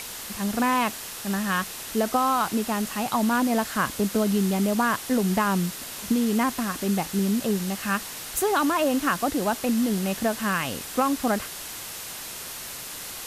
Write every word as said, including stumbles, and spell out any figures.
ครั้งแรกนะคะแล้วก็มีการใช้อัลมาเนี่ยแหละค่ะเป็นตัวยืนยันได้ว่าหลุมดำนี่หน้าตาเป็นแบบนี้เองนะคะซึ่งอัลมาเองค่ะก็ถือว่าเป็นหนึ่งในเครือข่ายกล้องโทรทัศน์